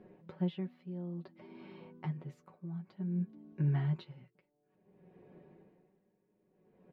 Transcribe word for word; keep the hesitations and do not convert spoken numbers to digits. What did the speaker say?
pleasure field and this quantum magic.